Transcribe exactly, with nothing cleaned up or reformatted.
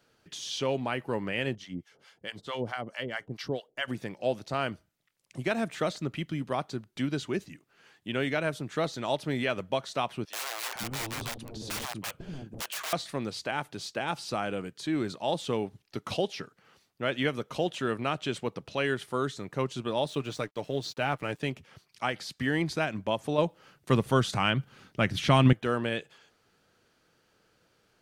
It's so micromanagey and so have, hey, I control everything all the time. You got to have trust in the people you brought to do this with you. You know, you got to have some trust, and ultimately, yeah, the buck stops with you. Ultimate decisions, but the trust from the staff to staff side of it too is also the culture, right? You have the culture of not just what the players first and coaches, but also just like the whole staff. And I think I experienced that in Buffalo for the first time, like Sean McDermott.